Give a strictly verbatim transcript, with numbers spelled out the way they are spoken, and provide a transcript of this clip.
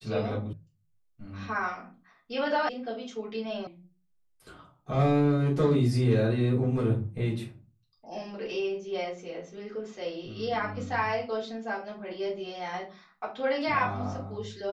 लग रहा है कुछ। हम्म। आ, ये तो इजी है यार, ये उम्र, एज। हम्म। हाँ।